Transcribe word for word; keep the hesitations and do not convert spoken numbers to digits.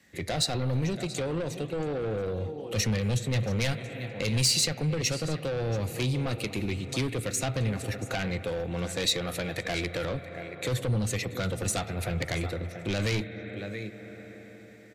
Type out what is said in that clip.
Αλλά νομίζω ότι και όλο αυτό το, το σημερινό στην Ιαπωνία ενίσχυσε ακόμη περισσότερο το αφήγημα και τη λογική ότι ο Verstappen είναι αυτός που κάνει το μονοθέσιο να φαίνεται καλύτερο και όχι το μονοθέσιο που κάνει το Verstappen να φαίνεται καλύτερο. Δηλαδή, δηλαδή